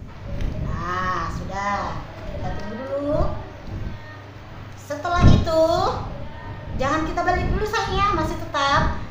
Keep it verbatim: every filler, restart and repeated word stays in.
Nah, sudah. Kita tunggu dulu. Setelah itu, jangan kita balik dulu sayang ya, masih tetap